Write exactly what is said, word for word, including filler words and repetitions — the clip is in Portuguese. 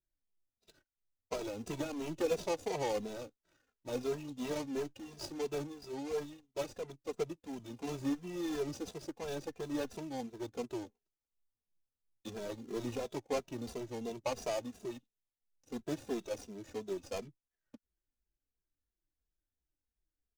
Olha, antigamente era só forró, né? Mas hoje em dia meio que se modernizou e basicamente toca de tudo. Inclusive, eu não sei se você conhece aquele Edson Gomes, aquele cantor. É, ele já tocou aqui no São João do ano passado e foi, foi perfeito, assim, o show dele, sabe?